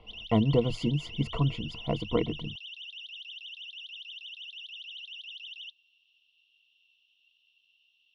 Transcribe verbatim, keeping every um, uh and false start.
and ever since his conscience has upbraided him.